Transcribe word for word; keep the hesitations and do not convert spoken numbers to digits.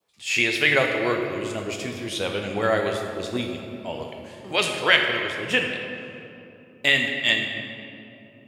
She has figured out the word clues, numbers two through seven, and where I was, was leading all of you. It wasn't correct, but it was legitimate. And, and